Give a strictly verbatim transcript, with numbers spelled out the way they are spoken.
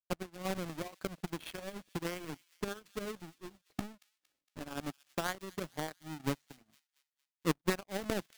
everyone, and welcome to the show. Today is Thursday the eighteenth, and I'm excited to have you listening. It's been almost